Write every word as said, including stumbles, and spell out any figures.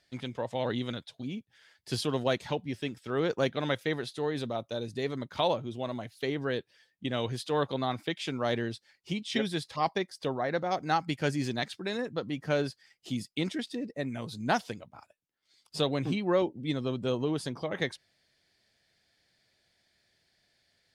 LinkedIn profile or even a tweet to sort of like help you think through it. Like one of my favorite stories about that is David McCullough, who's one of my favorite, you know, historical nonfiction writers. He chooses yep. topics to write about, not because he's an expert in it, but because he's interested and knows nothing about it. So when he wrote, you know, the, the Lewis and Clark experience,